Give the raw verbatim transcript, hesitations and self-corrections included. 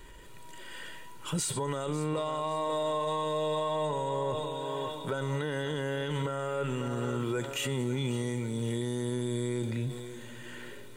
حسبنا الله و نعم الوکیل.